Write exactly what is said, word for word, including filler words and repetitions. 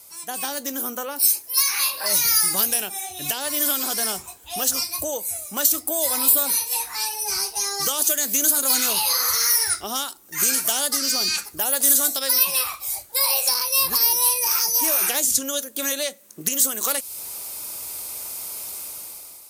दा दादा दिनुहोस् न त ल ए भन्दैन दादा दिनुहोस् भन्नु सक्दैन मस्को को मस्को को भन्नुहोस् त दस चोटि दिनुहोस् न त भन्यो अह दिन दादा दिनुहोस् भन् दादा दिनुहोस् भन् तपाईको के गाइस सुन्नुभयो के मैले दिनुहोस् भन्यो कसलाई